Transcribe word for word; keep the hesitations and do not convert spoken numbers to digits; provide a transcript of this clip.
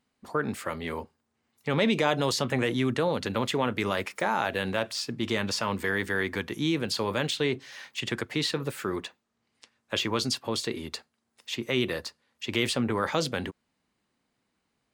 important from you. You know, maybe God knows something that you don't, and don't you want to be like God? And that began to sound very, very good to Eve. And so eventually she took a piece of the fruit that she wasn't supposed to eat. She ate it. She gave some to her husband.